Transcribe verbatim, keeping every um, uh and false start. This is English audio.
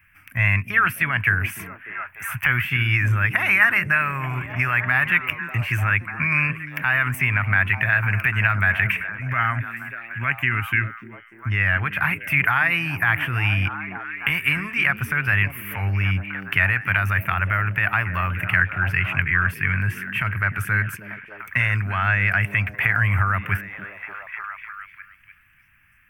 And Irisu enters. Satoshi is like, hey, I didn't know you like magic. And she's like, hmm, I haven't seen enough magic to have an opinion on magic. Wow. Like Irisu. Yeah, which I, dude, I actually, in, in the episodes, I didn't fully get it, but as I thought about it a bit, I love the characterization of Irisu in this chunk of episodes. And why I think pairing her up with